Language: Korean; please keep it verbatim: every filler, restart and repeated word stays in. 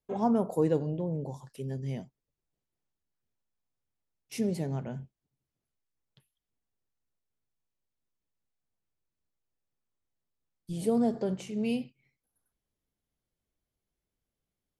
하면 거의 다 운동인 것 같기는 해요. 취미 생활은. 이전에 했던 취미?